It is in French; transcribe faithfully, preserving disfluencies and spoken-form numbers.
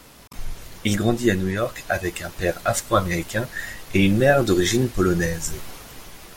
Il grandit à New York avec un père afro-américain et une mère d'origine polonaise.